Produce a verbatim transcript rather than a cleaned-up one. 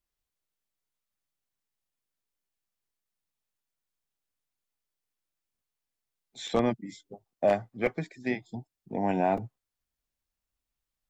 Sonambisco. É, já pesquisei aqui, dei uma olhada.